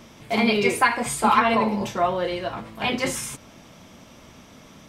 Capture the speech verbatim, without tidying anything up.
and, and it just like a cycle. You can't even control it either. Like and it just,